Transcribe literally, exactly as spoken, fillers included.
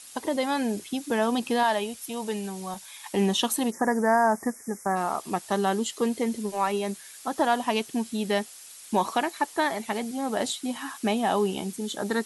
فاكرة دايما في برامج كده على يوتيوب انه ان الشخص اللي بيتفرج ده طفل فما تطلعلوش كونتنت معين او تطلعله حاجات مفيدة. مؤخرا حتى الحاجات دي ما بقاش ليها حماية قوي، يعني انت مش قادرة